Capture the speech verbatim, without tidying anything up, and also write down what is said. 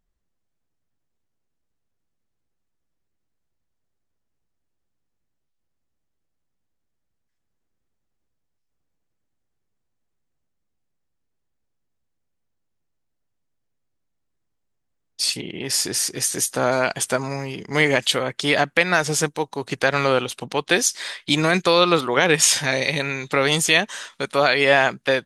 Sí, es, es- este está, está muy, muy gacho. Aquí apenas hace poco quitaron lo de los popotes y no en todos los lugares. En provincia todavía te,